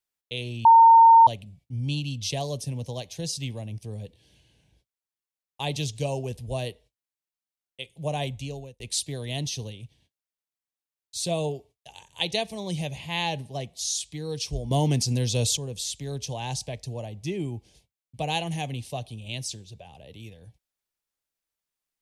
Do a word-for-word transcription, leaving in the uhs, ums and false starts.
a like meaty gelatin with electricity running through it. I just go with what what I deal with experientially. So I definitely have had like spiritual moments, and there's a sort of spiritual aspect to what I do, but I don't have any fucking answers about it either.